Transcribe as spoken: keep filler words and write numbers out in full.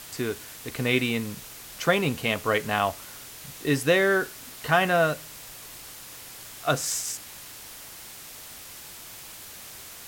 to the Canadian training camp right now. Is there kind of a